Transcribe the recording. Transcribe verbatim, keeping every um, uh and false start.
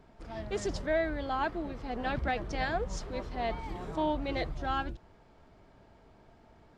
Yes, it's very reliable. We've had no breakdowns. We've had four minute driver